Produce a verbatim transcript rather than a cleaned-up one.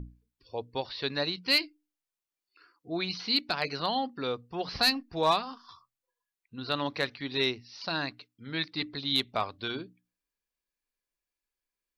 proportionnalité, où ici, par exemple, pour cinq poires, nous allons calculer cinq multiplié par deux,